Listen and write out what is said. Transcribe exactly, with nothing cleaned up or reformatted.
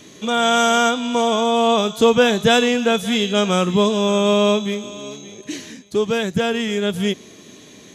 اما تو بهترین رفیقم اربابی، تو بهترین رفیق